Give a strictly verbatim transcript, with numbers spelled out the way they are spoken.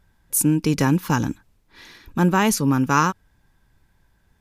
die dann fallen. Man weiß, wo man war